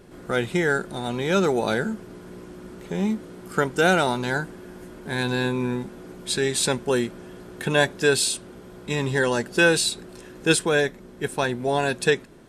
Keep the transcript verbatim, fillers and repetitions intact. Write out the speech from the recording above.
right here on the other wire. Okay, crimp that on there, and then see, simply connect this in here like this. This way, if I want to take